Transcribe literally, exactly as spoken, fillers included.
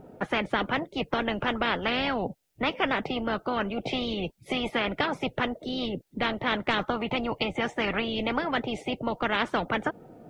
แสนสามพันกีบต่อ หนึ่งพัน บาทแล้วในขณะที่เมื่อก่อนอยู่ที่ สี่แสนเก้าสิบพัน กีบดังทานกล่าวต่อวิทยุเอเชียเสรีในเมื่อวันที่สิบมกราคมสองพัน